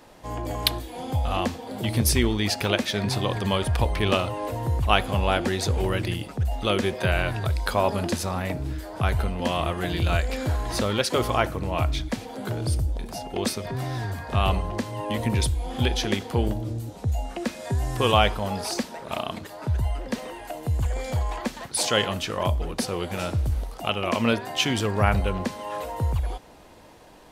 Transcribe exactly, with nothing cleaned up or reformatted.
Um, you can see all these collections. A lot of the most popular icon libraries are already loaded there, like Carbon Design, Icon Noir I really like. So let's go for Icon Noir actually, because it's awesome. Um, you can just literally pull pull icons um, straight onto your artboard. So we're gonna, I don't know, I'm gonna choose a random